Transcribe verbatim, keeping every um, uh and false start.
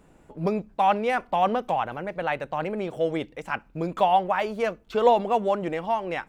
มึงตอนเนี้ยตอนเมื่อก่อนอ่ะมันไม่เป็นไรแต่ตอนนี้มันมีโควิดไอสัตว์มึงกองไว้เหี้ยเชื้อโรคมันก็วนอยู่ในห้องเนี่ย